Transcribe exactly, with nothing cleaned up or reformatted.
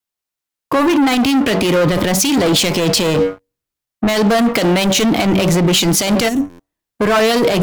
Covid nineteen પ્રતિરોધક રસી લઈ શકે છે. Melbourne convention and exhibition centre, royal